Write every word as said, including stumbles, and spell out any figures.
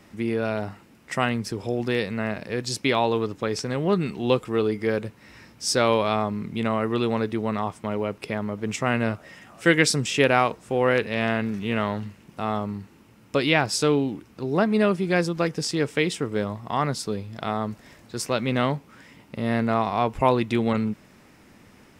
be uh, trying to hold it, and uh, it would just be all over the place, and it wouldn't look really good. So, um, you know, I really want to do one off my webcam. I've been trying to figure some shit out for it, and, you know, um, but yeah, so let me know if you guys would like to see a face reveal, honestly. Um, just let me know, and uh, I'll probably do one